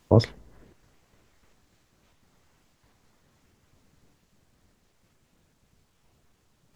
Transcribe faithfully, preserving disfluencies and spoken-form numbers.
اصلا.